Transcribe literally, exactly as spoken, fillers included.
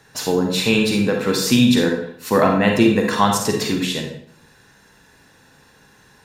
in changing the procedure for amending the Constitution.